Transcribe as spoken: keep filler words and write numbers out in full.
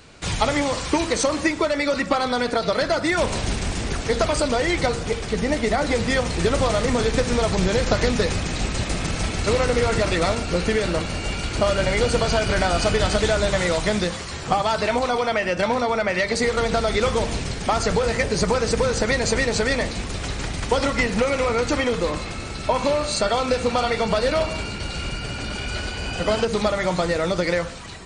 Ahora mismo, tú, que son cinco enemigos disparando a nuestra torreta, tío. ¿Qué está pasando ahí? Que, que, que tiene que ir alguien, tío. Yo no puedo ahora mismo, yo estoy haciendo la función esta, gente. Tengo un enemigo aquí arriba, ¿eh? Lo estoy viendo. No, el enemigo se pasa de frenada. Se ha pirado, se ha pirado el enemigo, gente. Va, va, tenemos una buena media, tenemos una buena media. Hay que seguir reventando aquí, loco. Va, se puede, gente, se puede, se puede, se viene, se viene, se viene. Cuatro kills, nueve, nueve, ocho minutos. Ojo, se acaban de zumbar a mi compañero. Se acaban de zumbar a mi compañero, no te creo.